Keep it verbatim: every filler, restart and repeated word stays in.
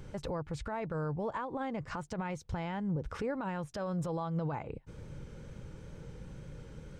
or prescriber will outline a customized plan with clear milestones along the way.